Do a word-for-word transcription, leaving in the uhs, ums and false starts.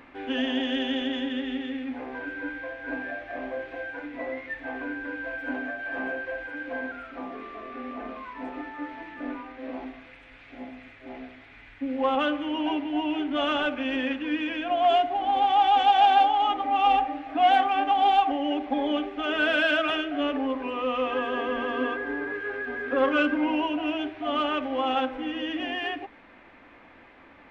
Oiseau, vous avez dû entendre que dans vos concerts amoureux, retrouve sa voix si